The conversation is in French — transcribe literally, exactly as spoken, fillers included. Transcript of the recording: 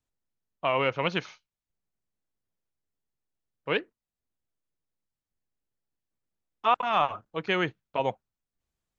Ah oui, affirmatif. Oui? Ah, ok, oui, pardon.